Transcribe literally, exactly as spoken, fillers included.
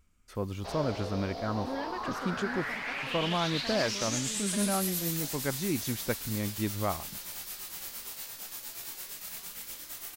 odrzucone przez Amerykanów, przez Chińczyków formalnie też, ale myślę, że generalnie by nie pogardzili czymś takim jak G dwa.